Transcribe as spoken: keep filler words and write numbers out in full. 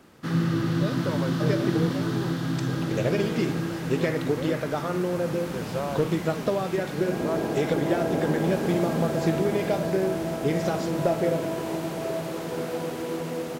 දැනගෙන හිටියේ. ඒ කියන්නේ කොටියට ගහන්න ඕනද? කොටි ත්‍රස්තවාදයක්ද? ඒක විජාතික මෙහෙත් වීමක් මත සිදුවෙන එකක්ද? ඒ නිසා සුද්දා පෙර